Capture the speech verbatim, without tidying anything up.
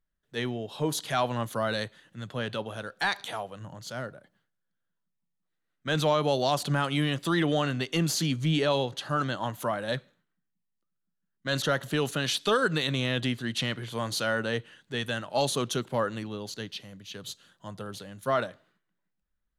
They will host Calvin on Friday and then play a doubleheader at Calvin on Saturday. Men's volleyball lost to Mount Union three to one in the M C V L tournament on Friday. Men's track and field finished third in the Indiana D three Championships on Saturday. They then also took part in the Little State Championships on Thursday and Friday.